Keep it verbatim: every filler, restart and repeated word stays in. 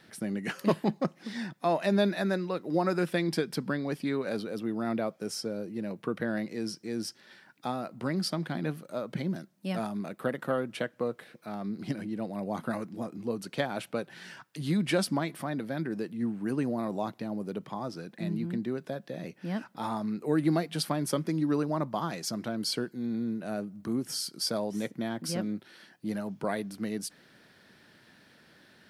next thing to go. oh, and then and then look, one other thing to, to bring with you as as we round out this, uh, you know, preparing is is uh, bring some kind of uh, payment. Yeah. Um, a credit card, checkbook. Um, you know, you don't want to walk around with lo- loads of cash, but you just might find a vendor that you really want to lock down with a deposit, and mm-hmm. you can do it that day. Yep. Um, or you might just find something you really want to buy. Sometimes certain uh, booths sell knickknacks yep. and, you know, bridesmaids.